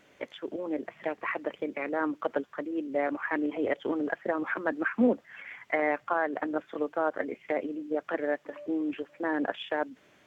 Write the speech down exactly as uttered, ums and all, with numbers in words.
شؤون الأسرى تحدث للإعلام قبل قليل محامي هيئة شؤون الأسرى محمد محمود، قال أن السلطات الإسرائيلية قررت تسليم جثمان الشاب